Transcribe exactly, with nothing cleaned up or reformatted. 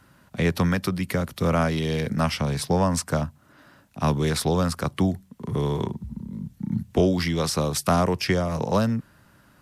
A je to metodika, ktorá je naša, je slovanská, alebo je slovenská tu, e, používa sa stáročia, len